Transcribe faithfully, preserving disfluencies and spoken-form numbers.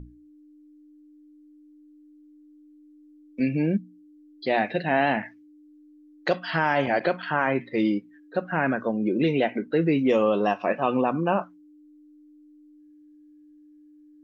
Ừ hứ. Chà, thích ha. Cấp hai hả? Cấp hai thì cấp hai mà còn giữ liên lạc được tới bây giờ là phải thân lắm đó.